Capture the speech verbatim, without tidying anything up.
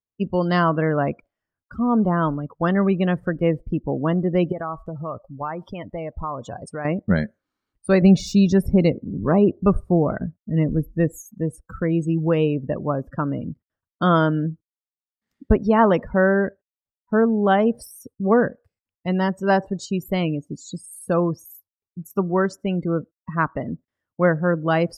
people now that are like, calm down. Like, when are we going to forgive people? When do they get off the hook? Why can't they apologize? Right. Right. So I think she just hit it right before, and it was this this crazy wave that was coming. Um, but yeah, like her her life's work, and that's that's what she's saying is it's just so it's the worst thing to have happen, where her life's